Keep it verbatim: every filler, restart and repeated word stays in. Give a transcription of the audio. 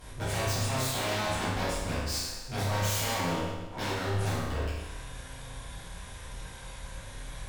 The first half investments is our